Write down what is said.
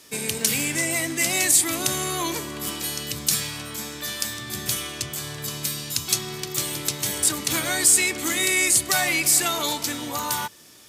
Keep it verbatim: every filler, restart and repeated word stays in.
Leaving this room till Percy Priest breaks open wide.